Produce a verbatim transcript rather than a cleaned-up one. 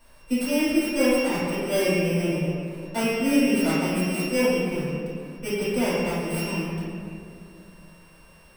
The campus goes back to thirty years later. I clearly thought I could still with him. Did the dirt at his hand.